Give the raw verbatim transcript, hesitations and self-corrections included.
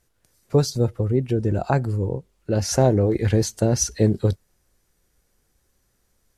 Post vaporiĝo de la akvo la saloj restas en oceano.